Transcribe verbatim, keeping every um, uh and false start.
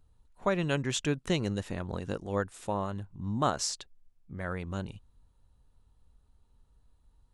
quite an understood thing in the family that Lord Fawn must marry money.